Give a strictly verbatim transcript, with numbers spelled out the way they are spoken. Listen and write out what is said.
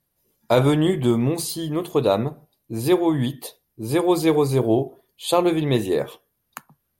Avenue de Montcy-Notre-Dame, zéro huit, zéro zéro zéro Charleville-Mézières